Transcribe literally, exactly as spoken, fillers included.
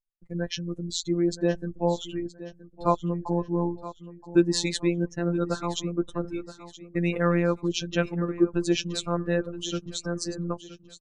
in connection with the mysterious death in Paul Street, Tottenham Court Road, the deceased being the tenant of the house number twenty, in the area of which a gentleman of good position was found dead under circumstances known.